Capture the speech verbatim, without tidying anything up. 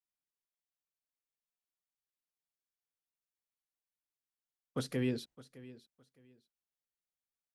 Pues qué bien, pues qué bien, pues qué bien.